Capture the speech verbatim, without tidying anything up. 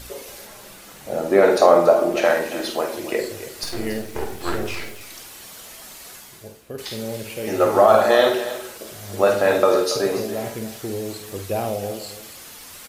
Uh, the only time that will change is when you get to here. Bridge. So, first thing I want to show you in the right hand, uh, left hand does its thing. Wrapping tools or dowels.